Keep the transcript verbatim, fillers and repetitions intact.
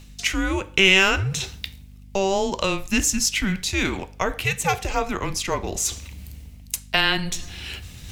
true, and all of this is true too. Our kids have to have their own struggles. And